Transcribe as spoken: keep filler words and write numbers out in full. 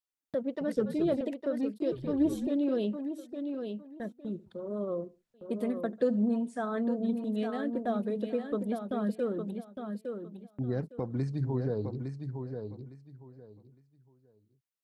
तभी तो मैं सोच रही अभी तक तो विश क्यों विश क्यों नहीं हुई विश क्यों नहीं हुई सच्ची तो इतने पट्टू इंसान लिखेंगे ना किताबें तो फिर पब्लिश कहाँ से होगी कहाँ से होगी यार पब्लिश भी हो जाएगी पब्लिश भी हो जाएगी पब्लिश भी हो जाएगी